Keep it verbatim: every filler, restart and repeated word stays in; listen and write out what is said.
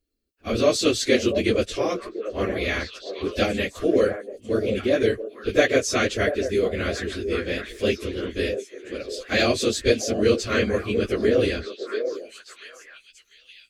I was also scheduled to give a talk on React with .dot net Core working together, but that got sidetracked as the organizers of the event flaked a little bit. What else? I also spent some real time working with Aurelia.